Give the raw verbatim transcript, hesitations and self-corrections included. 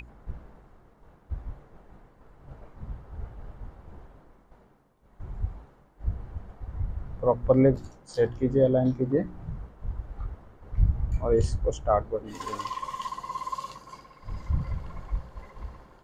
Properly set कीजिए, align कीजिए और इसको स्टार्ट कर दीजिए।